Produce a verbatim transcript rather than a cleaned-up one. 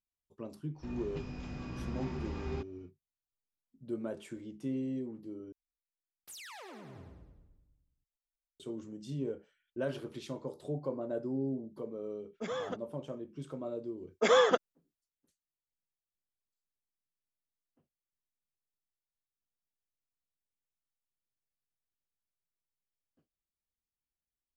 plein de trucs où euh, je manque de, de maturité ou de... où je me dis, euh, là, je réfléchis encore trop comme un ado ou comme euh, un enfant, tu vois, mais plus comme un ado, ouais.